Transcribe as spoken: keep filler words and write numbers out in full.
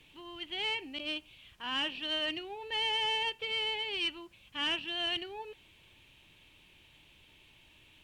Vous aimez, à genoux mettez-vous, à genoux